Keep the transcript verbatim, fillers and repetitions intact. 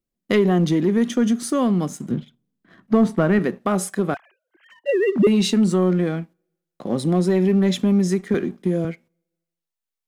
Eğlenceli ve çocuksu olmasıdır. Dostlar, evet, baskı var. Değişim zorluyor. Kozmos evrimleşmemizi körüklüyor.